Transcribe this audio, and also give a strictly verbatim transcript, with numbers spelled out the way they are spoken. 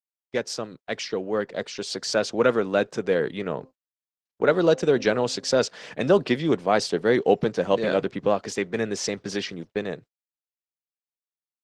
get some extra work, extra success, whatever led to their, you know, whatever led to their general success. And they'll give you advice. They're very open to helping yeah. other people out because they've been in the same position you've been in.